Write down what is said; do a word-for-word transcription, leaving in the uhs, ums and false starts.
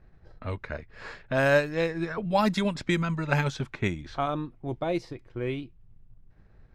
Okay. Uh, why do you want to be a member of the House of Keys? Um, well, basically,